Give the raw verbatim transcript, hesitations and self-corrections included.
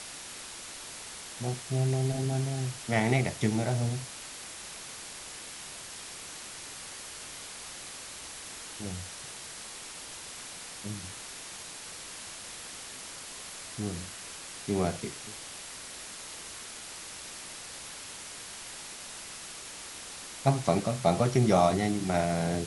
nó, nó, nó, nó, nó, nó. Vàng này đặc trưng ở đó hơn. Ừ. Ừ. Ừ. Nhưng mà kiểu không, vẫn có vẫn có chân giò nha, nhưng mà